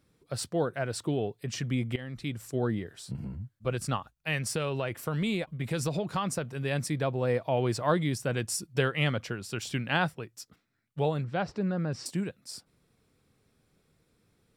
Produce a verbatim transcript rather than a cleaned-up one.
a sport at a school, it should be a guaranteed four years, mm-hmm. but it's not. And so like for me, because the whole concept in the N C double A always argues that it's they're amateurs, they're student athletes. Well, invest in them as students.